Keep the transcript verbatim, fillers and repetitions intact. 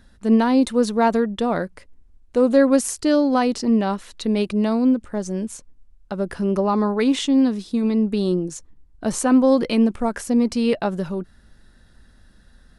The night was rather dark, though there was still light enough to make known the presence of a conglomeration of human beings assembled in the proximity of the hotel.